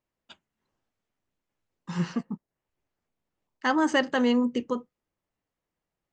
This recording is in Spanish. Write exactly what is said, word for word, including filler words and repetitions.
Vamos a hacer también un tipo